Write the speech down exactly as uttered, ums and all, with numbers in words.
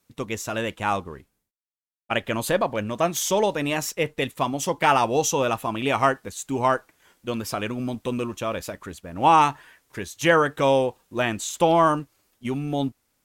que sale de Calgary. Para el que no sepa, pues no tan solo tenías este, el famoso calabozo de la familia Hart, de Stu Hart, donde salieron un montón de luchadores. O sea, Chris Benoit, Chris Jericho, Lance Storm y un montón